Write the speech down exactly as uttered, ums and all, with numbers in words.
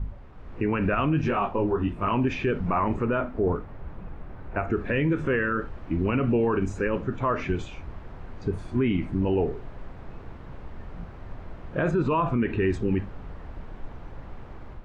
He went down to Joppa, where he found a ship bound for that port. After paying the fare, he went aboard and sailed for Tarshish to flee from the Lord. As is often the case when we